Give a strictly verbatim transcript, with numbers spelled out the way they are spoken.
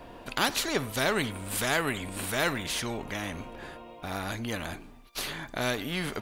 Actually a very, very, very short game. Uh, you know. Uh, you've